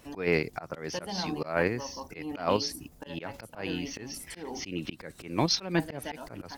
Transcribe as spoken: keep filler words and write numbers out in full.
puede atravesar ciudades, estados y hasta países, significa que no solamente afecta a las